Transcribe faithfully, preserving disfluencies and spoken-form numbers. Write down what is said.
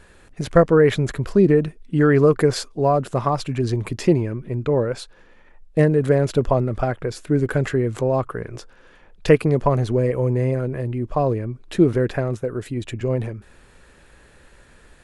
His preparations completed, Eurylochus lodged the hostages in Cutinium, in Doris, and advanced upon Naupactus through the country of the Locrians, taking upon his way Oeneon and Eupalium, two of their towns that refused to join him.